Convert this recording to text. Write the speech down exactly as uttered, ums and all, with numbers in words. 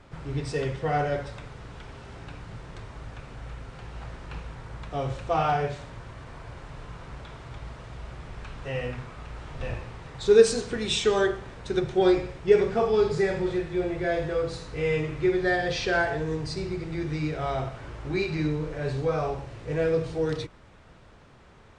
You could say product of five and n. So this is pretty short, to the point. You have a couple of examples you have to do in your guide notes, and give it that a shot, and then see if you can do the uh, we do as well. And I look forward to